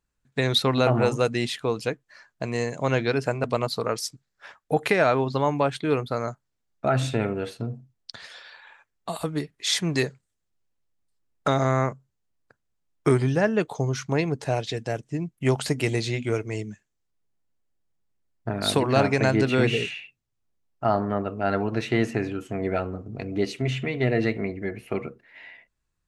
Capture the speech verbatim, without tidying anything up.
Benim sorular biraz Tamam. daha değişik olacak. Hani ona göre sen de bana sorarsın. Okey abi, o zaman başlıyorum sana. Başlayabilirsin. Abi şimdi aa, ölülerle konuşmayı mı tercih ederdin yoksa geleceği görmeyi mi? Ha, bir Sorular tarafta genelde böyle. geçmiş. Anladım. Yani burada şeyi seziyorsun gibi anladım. Yani geçmiş mi gelecek mi gibi bir soru.